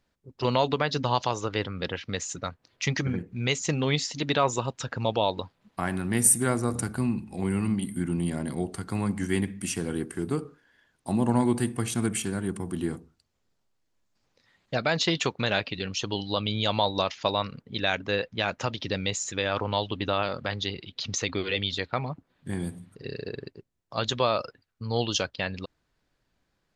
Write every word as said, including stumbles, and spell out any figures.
Ronaldo bence daha fazla verim verir Messi'den. Çünkü Evet. Messi'nin oyun stili biraz daha takıma bağlı. Aynen. Messi biraz daha takım oyununun bir ürünü yani. O takıma güvenip bir şeyler yapıyordu. Ama Ronaldo tek başına da bir şeyler yapabiliyor. Ya ben şeyi çok merak ediyorum, işte bu Lamine Yamal'lar falan ileride, ya tabii ki de Messi veya Ronaldo bir daha bence kimse göremeyecek ama Evet. e, acaba ne olacak yani?